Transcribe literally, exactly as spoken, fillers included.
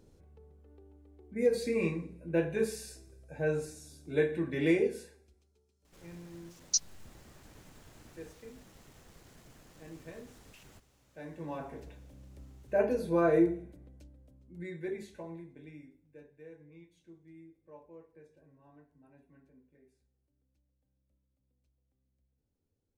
We have seen that this has led to delays in testing and hence time to market. That is why we very strongly believe that there needs to be proper test environment management in place.